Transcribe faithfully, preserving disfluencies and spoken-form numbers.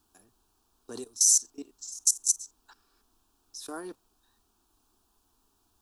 but it was it's it's very